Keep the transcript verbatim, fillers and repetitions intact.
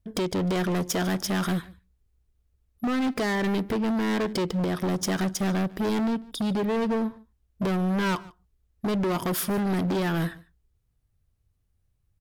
tedo dek lacakacaka. Mon kare-ni pe gimaro tedo dek lacakacaka pien ni kidi rego dong nok me dwoko ful madyaka.